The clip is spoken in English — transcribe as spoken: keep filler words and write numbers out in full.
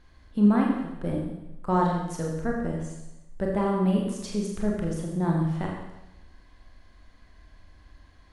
He might have been, God had so purposed, but thou madest his purpose of none effect.